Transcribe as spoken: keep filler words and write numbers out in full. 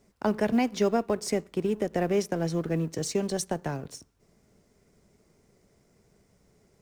El carnet jove pot ser adquirit a través de les organitzacions estatals.